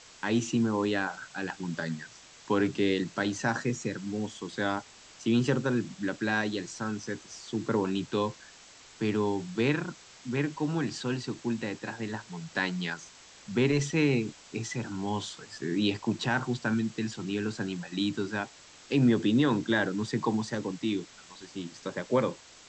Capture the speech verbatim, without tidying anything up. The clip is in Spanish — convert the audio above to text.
ahí sí me voy a, a las montañas, porque el paisaje es hermoso, o sea, si bien cierta el- la playa, el sunset es súper bonito, pero ver, ver cómo el sol se oculta detrás de las montañas, ver ese, es hermoso, ese- y escuchar justamente el sonido de los animalitos, o sea, en mi opinión, claro, no sé cómo sea contigo, no sé si estás de acuerdo.